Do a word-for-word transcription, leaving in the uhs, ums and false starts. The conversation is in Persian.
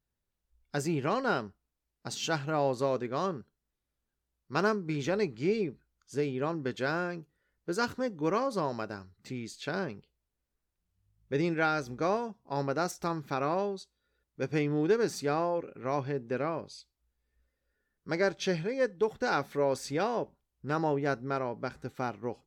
از ایرانم، از شهر آزادگان. منم بیژن گیو، ز ایران به جنگ، به زخم گراز آمدم تیز چنگ. بدین رزمگاه آمدستم فراز، به پیموده بسیار راه دراز. مگر چهره دخت افراسیاب، نماید مرا بخت فرخ